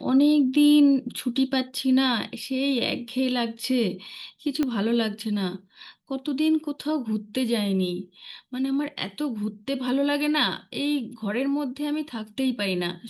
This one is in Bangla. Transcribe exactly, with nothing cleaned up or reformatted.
অনেক দিন ছুটি পাচ্ছি না। সেই একঘেয়ে লাগছে, কিছু ভালো লাগছে না। কতদিন কোথাও ঘুরতে যাইনি। মানে আমার এত ঘুরতে ভালো লাগে না, এই ঘরের মধ্যে আমি থাকতেই পারি না।